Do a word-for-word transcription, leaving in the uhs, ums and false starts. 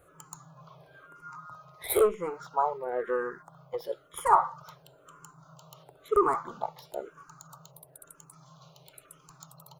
She thinks my murder is a joke. She might be next time.